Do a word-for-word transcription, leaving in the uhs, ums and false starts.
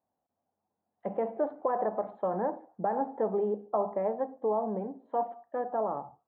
Aquestes quatre persones van establir el que és actualment Softcatalà.